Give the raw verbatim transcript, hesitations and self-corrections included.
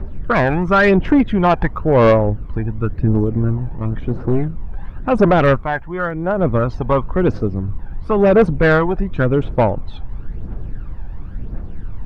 Friends, I entreat you not to quarrel, pleaded the Tin Woodman anxiously. As a matter of fact, we are none of us above criticism, so let us bear with each other's faults.